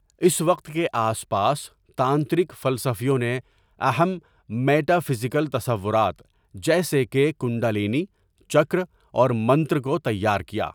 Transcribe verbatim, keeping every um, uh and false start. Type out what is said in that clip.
اس وقت کے آس پاس تانترک فلسفیوں نے اہم میٹافزیکل تصورات جیسے کہ کنڈالینی، چکر اور منتر کو تیار کیا۔